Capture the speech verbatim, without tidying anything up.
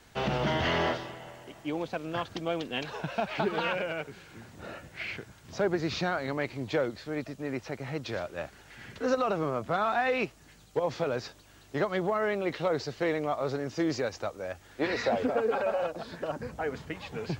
You almost had a nasty moment then. Yeah. So busy shouting and making jokes, really did nearly take a hedge out there. There's a lot of them about, eh? Well, fellas, you got me worryingly close to feeling like I was an enthusiast up there. You did say that. I was speechless.